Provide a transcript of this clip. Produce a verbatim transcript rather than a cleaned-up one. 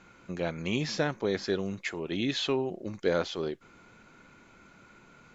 longaniza, puede ser un chorizo, un pedazo de